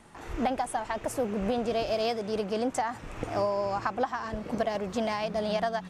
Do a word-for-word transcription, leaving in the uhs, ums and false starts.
dhankaas waxa ka soo gudbin jiray ereyada dhiirigelinta oo hablaha aan ku baraarujinay dhalinyarada